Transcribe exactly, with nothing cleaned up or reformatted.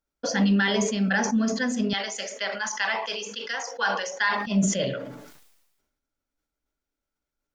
Los animales hembras muestran señales externas características cuando están en celo.